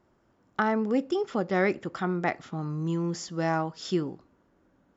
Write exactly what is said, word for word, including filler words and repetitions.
I'm waiting For Derek to Come Back from Muswell Hill